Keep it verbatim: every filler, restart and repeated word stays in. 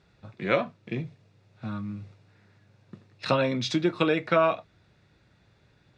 Ja, ich. Ähm, ich hatte einen Studienkollegen,